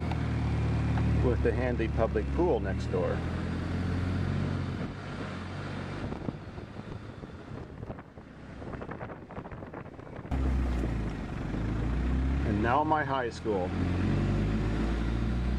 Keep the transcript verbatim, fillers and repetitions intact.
with a handy public pool next door. And now my high school.